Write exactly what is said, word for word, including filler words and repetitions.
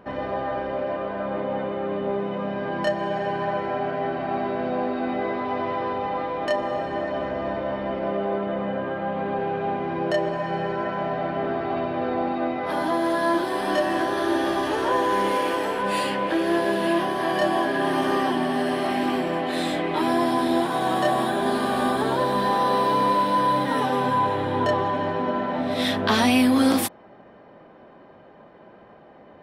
I will